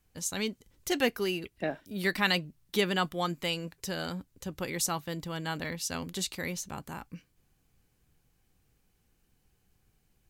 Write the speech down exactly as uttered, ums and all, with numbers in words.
I mean, typically yeah. you're kind of giving up one thing to, to put yourself into another. So I'm just curious about that.